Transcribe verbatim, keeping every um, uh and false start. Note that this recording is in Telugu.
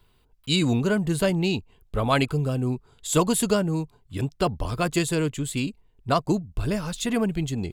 ఈ ఉంగరం డిజైన్ని ప్రామాణికంగానూ, సొగసుగానూ ఎంత బాగా చేసారో చూసి నాకు భలే ఆశ్చర్యమనిపించింది.